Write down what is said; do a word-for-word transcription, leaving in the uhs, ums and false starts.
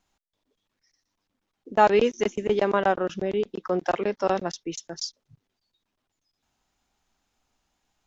David decide llamar a Rosemary y contarle todas las pistas.